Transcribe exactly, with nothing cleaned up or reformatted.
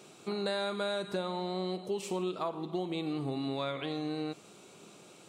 ما تنقص الأرض منهم وعند